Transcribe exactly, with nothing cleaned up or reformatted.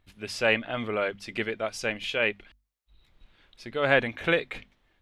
the same envelope to give it that same shape. So go ahead and click